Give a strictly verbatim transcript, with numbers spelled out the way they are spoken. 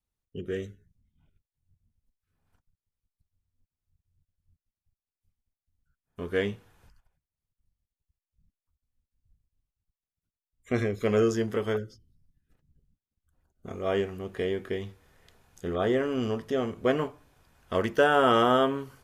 Ok. Ok. Con eso siempre juegas. Al Bayern, ok, ok. El Bayern último, bueno, ahorita.